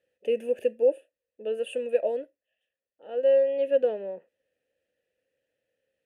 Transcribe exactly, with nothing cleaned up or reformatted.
tych dwóch typów, bo zawsze mówię on, ale nie wiadomo.